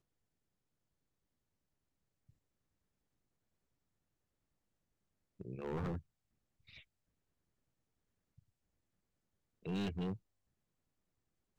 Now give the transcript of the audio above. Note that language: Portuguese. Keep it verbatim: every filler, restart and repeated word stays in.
Nossa. Uhum.